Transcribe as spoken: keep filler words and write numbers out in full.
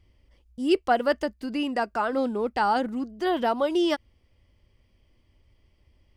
ಈ ಪರ್ವತದ್ ತುದಿಯಿಂದ ಕಾಣೋ ನೋಟ ರುದ್ರ ರಮಣೀಯ!